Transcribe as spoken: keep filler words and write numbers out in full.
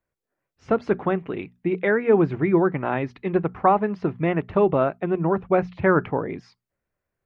Subsequently, the area was reorganized into the province of Manitoba and the Northwest Territories.